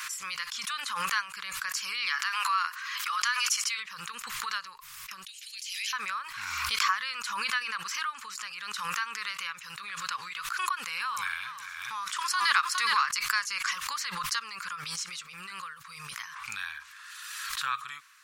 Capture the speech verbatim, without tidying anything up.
있습니다. 기존 정당, 그러니까 제일 야당과 여당의 지지율 변동폭보다도 변동폭을 제외하면 음. 이 다른 정의당이나 뭐 새로운 보수당 이런 정당들에 대한 변동률보다 오히려 큰 건데요. 네, 네. 어, 총선을 어, 앞두고 총선을... 아직까지 갈 곳을 못 잡는 그런 민심이 좀 있는 걸로 보입니다. 네. 자, 그리고